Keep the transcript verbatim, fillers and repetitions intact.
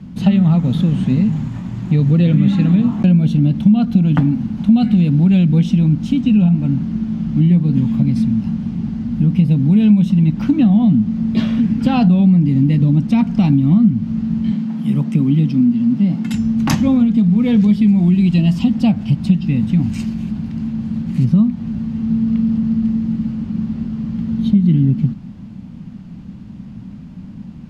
사용하고 소스에 이 모렐 머시름을 모렐 머시름에 토마토를 좀 토마토에 모렐 머시름 치즈를 한번 올려보도록 하겠습니다. 이렇게 해서 모렐 머시름이 크면 짜 넣으면 되는데 너무 작다면 이렇게 올려주면 되는데, 그러면 이렇게 모렐 머시름을 올리기 전에 살짝 데쳐줘야죠. 그래서 치즈를 이렇게